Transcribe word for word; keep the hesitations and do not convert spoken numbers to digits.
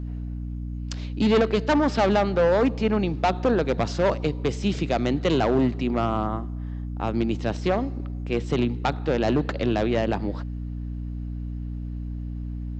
Y de lo que estamos hablando hoy tiene un impacto en lo que pasó específicamente en la última administración, que es el impacto de la L U C en la vida de las mujeres.